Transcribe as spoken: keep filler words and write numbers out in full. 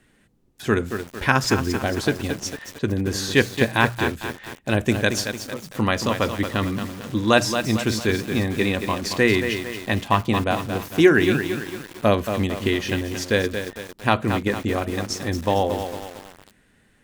sort of, sort of passively by recipients, to then this shift to active. And I think that's, for myself, I've become less interested in getting up on stage and talking about the theory of communication. Instead, how can we get the audience involved